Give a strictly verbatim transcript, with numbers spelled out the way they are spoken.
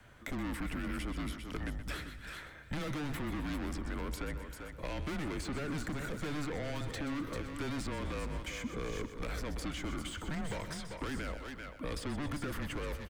kill you for three years. So there's, I mean, you're not going for the realism, you know what I'm saying? Uh, but anyway, so that is gonna, that is on ter- uh, that is on um, sh- uh, I almost said Shudder, Screambox right now. Uh, so go get that free trial.